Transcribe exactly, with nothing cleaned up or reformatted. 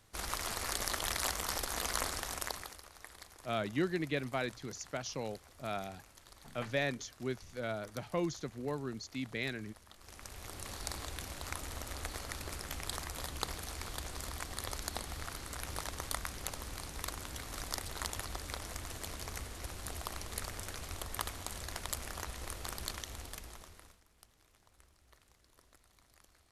Uh, you're going to get invited to a special uh, event with uh, the host of War Room, Steve Bannon. Who